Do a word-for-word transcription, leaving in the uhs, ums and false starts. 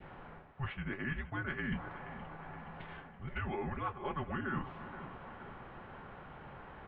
Pushing ahead and went ahead. The new owner unaware.